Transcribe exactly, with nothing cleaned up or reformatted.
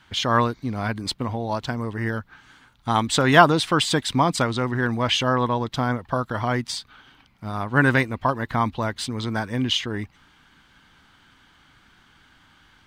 Charlotte. You know, I didn't spend a whole lot of time over here. Um, so, yeah, those first six months I was over here in West Charlotte all the time at Parker Heights, uh, renovating an apartment complex, and was in that industry.